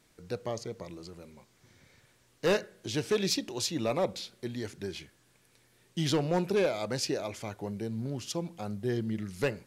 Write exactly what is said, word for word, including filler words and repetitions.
dépassés par les événements. Et je félicite aussi l'ANAD et l'I F D G. Ils ont montré à M. Alpha Condé, nous sommes en deux mille vingt.